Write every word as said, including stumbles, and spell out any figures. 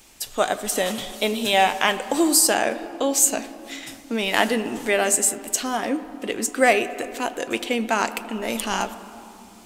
to put everything in here. And also, also, I mean, I didn't realise this at the time, but it was great, the fact that we came back and they have